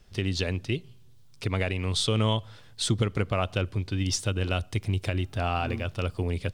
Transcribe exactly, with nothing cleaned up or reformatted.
intelligenti, che magari non sono super preparate dal punto di vista della tecnicalità legata alla comunicazione,